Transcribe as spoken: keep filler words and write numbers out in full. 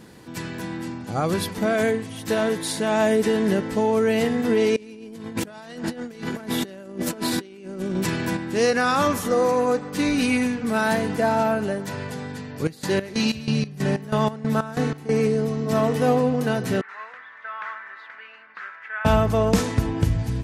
I was perched outside in the pouring rain, trying to make myself a sail. Then I'll float to you, my darling, with the evening on my tail. Although not the most honest means of travel,